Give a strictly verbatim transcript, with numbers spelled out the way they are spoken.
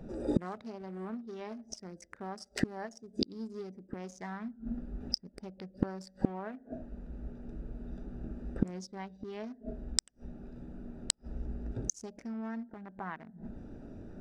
not have a room here, so it's close to us, it's easier to press on. So take the first four, press right here, second one from the bottom.